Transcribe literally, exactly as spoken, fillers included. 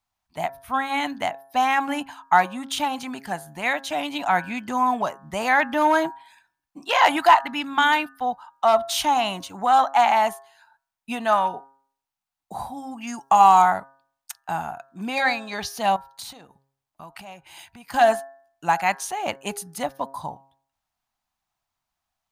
that friend, that family? Are you changing because they're changing? Are you doing what they are doing? Yeah, you got to be mindful of change, well as, you know, who you are uh, mirroring yourself to, okay? Because, like I said, it's difficult.